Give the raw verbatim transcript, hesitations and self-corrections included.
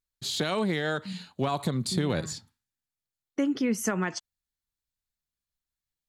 show here. Welcome to yeah. it. Thank you so much.